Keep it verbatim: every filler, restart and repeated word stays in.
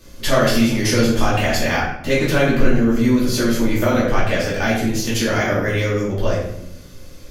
Taurus, using your chosen podcast app. Take the time to put in a review with the service where you found our podcast, like iTunes, Stitcher, iHeartRadio, or Google Play.